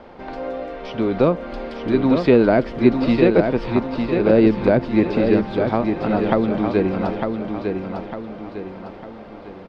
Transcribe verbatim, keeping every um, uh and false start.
شدو هدا شدو دوزتي على العكس ديال الاتجاه كتفتح الاتجاه لا هي بالعكس ديال الاتجاه مفتوحه. انا نحاول ندوز عليه انا نحاول ندوز عليه انا نحاول ندوز عليه